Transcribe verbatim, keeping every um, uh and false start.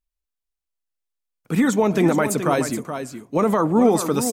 But here's one thing that might surprise you. One of our rules for the